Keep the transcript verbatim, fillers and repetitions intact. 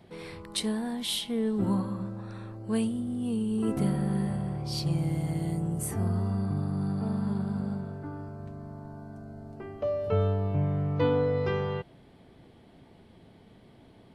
这是我唯一的线索。